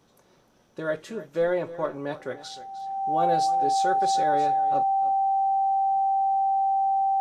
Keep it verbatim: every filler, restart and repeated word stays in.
There are two very important metrics. One is the surface area of